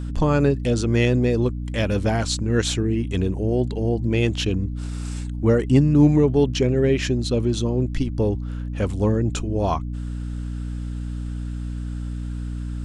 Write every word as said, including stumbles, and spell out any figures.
upon it as a man may look at a vast nursery in an old, old mansion where innumerable generations of his own people have learned to walk.